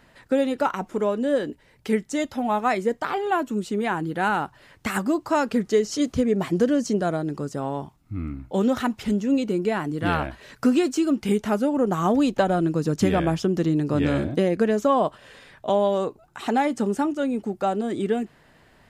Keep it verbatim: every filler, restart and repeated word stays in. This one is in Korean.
그러니까 앞으로는 결제 통화가 이제 달러 중심이 아니라 다극화 결제 시스템이 만들어진다라는 거죠. 음. 어느 한 편중이 된 게 아니라 예. 그게 지금 데이터적으로 나오고 있다라는 거죠. 제가 예. 말씀드리는 거는. 예. 예. 그래서 어, 하나의 정상적인 국가는 이런